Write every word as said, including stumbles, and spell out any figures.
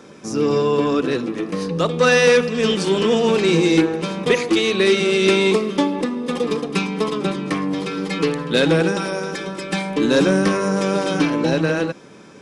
زول اللي ده الطيف من ظنوني بيحكي لي لا لا لا لا لا لا لا